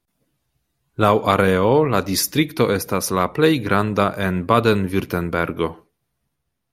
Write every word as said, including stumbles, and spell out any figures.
Laŭ areo la distrikto estas la plej granda en Baden-Virtembergo.